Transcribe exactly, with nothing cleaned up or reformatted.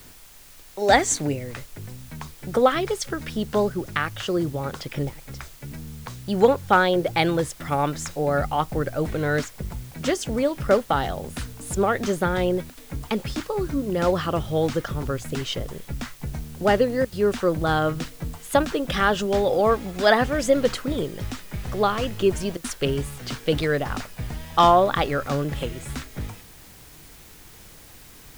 Less weird. Glide is for people who actually want to connect. You won't find endless prompts or awkward openers, just real profiles, smart design, and people who know how to hold the conversation. Whether you're here for love, something casual, or whatever's in between, Glide gives you the space to figure it out, all at your own pace.